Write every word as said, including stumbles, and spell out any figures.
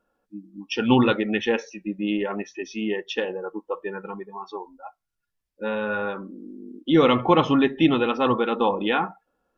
non c'è nulla che necessiti di anestesia, eccetera, tutto avviene tramite una sonda. Eh, io ero ancora sul lettino della sala operatoria,